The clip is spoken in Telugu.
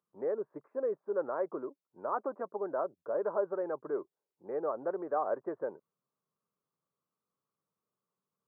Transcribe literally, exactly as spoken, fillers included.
నేను శిక్షణ ఇస్తున్న నాయకులు నాతో చెప్పకుండా గైర్హాజరైనప్పుడు నేను అందరి మీద అరిచేశాను.